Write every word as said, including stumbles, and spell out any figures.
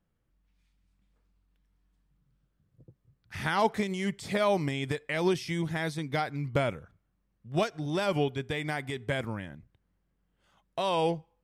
How can you tell me that L S U hasn't gotten better? What level did they not get better in? Oh,